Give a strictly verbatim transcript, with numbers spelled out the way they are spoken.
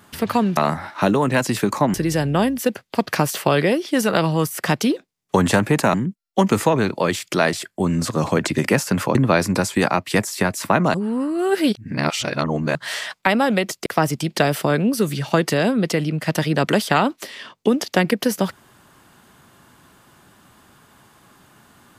Willkommen. Ja, hallo und herzlich willkommen zu dieser neuen S I P-Podcast-Folge. Hier sind eure Hosts Kathi und Jan-Peter. Und bevor wir euch gleich unsere heutige Gästin hinweisen, dass wir ab jetzt ja zweimal Ui. Ja, Scheidern einmal mit quasi Deep Dive-Folgen, so wie heute mit der lieben Katharina Blöcher. Und dann gibt es noch